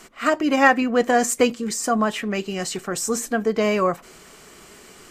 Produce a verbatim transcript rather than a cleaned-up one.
Happy to have you with us. Thank you so much for making us your first listen of the day or